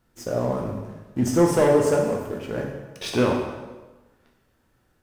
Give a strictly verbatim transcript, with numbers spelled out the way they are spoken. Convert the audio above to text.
sell, and you'd still sell the set lifters, right? Still.